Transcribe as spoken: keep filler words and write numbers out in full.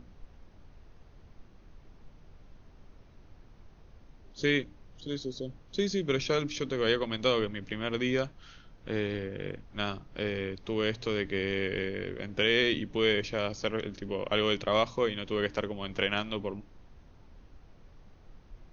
Sí, sí, sí, sí. Sí, sí, pero ya yo te había comentado que mi primer día, eh, nada, eh, tuve esto de que entré y pude ya hacer el tipo algo del trabajo y no tuve que estar como entrenando por...